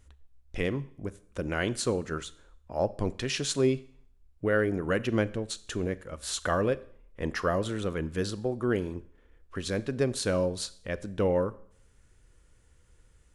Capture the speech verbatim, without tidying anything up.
Pym, with the nine soldiers, all punctiliously wearing the regimental tunic of scarlet and trousers of invisible green, presented themselves at the door